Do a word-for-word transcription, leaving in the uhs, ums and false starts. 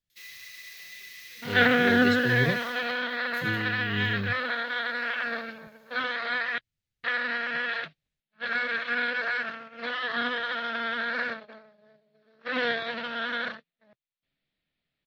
eh, del disco duro. Y